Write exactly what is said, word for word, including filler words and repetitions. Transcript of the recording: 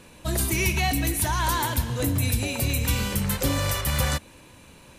Sigue pensando en ti.